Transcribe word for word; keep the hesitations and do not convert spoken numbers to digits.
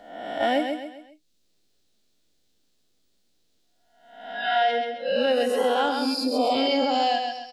Ouais, ouais, c'est rare, hein,